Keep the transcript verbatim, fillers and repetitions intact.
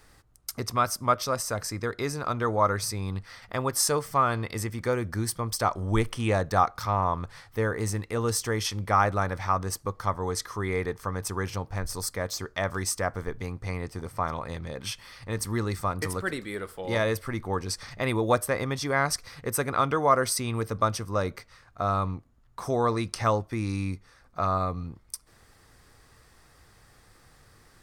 It's much, much less sexy. There is an underwater scene. And what's so fun is if you go to goosebumps dot wikia dot com, there is an illustration guideline of how this book cover was created from its original pencil sketch through every step of it being painted through the final image. And it's really fun to it's look. It's pretty beautiful. Yeah, it is pretty gorgeous. Anyway, what's that image, you ask? It's like an underwater scene with a bunch of like um, corally, kelpy, um,